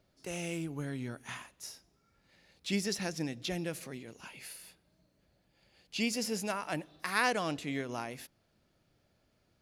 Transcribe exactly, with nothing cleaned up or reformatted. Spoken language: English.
Stay where you're at. Jesus has an agenda for your life. Jesus is not an add-on to your life.